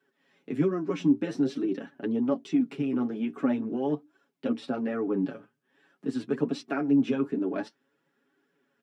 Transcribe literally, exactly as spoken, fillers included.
If you're a Russian business leader and you're not too keen on the Ukraine war, don't stand near a window. This has become a standing joke in the West.